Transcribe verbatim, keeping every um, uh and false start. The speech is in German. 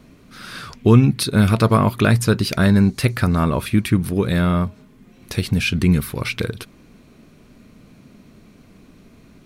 Und äh, hat aber auch gleichzeitig einen Tech-Kanal auf YouTube, wo er technische Dinge vorstellt.